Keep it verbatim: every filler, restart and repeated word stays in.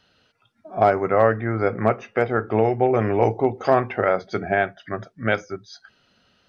I would argue that much better global and local contrast enhancement methods